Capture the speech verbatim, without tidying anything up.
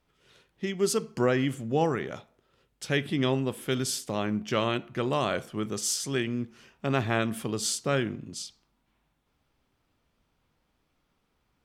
He was a brave warrior, taking on the Philistine giant Goliath with a sling and a handful of stones.